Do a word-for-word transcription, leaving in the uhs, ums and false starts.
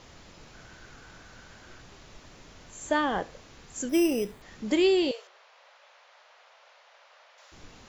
сад, цвет, дрень.